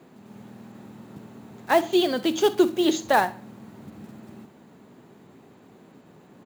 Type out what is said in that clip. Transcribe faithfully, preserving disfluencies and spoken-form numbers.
афина ты че тупишь то